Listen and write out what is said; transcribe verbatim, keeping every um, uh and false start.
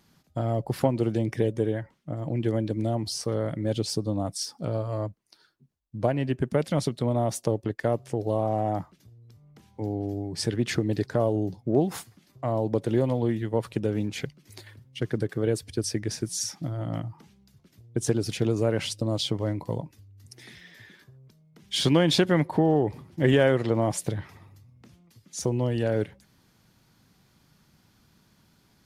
uh, cu fonduri de încredere, uh, unde vă îndemnăm să mergeți să donați. Uh, banii de pe Patreon săptămâna asta au plecat la uh, serviciul medical Wolf al batalionului Vovchi Da Vinci. Așa că dacă vreți, puteți să-i găsiți uh, pe țele socializare și să donați și voi încolo. Și noi începem cu A I-urile noastre. Sau noi A I-uri.